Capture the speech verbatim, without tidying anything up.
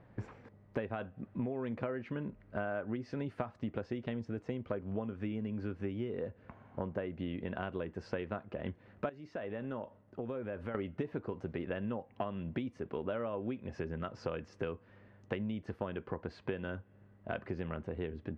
They've had more encouragement uh, recently. Faf du Plessis came into the team, played one of the innings of the year on debut in Adelaide to save that game. But as you say, they're not, although they're very difficult to beat, they're not unbeatable. There are weaknesses in that side still. They need to find a proper spinner uh, because Imran Tahir has been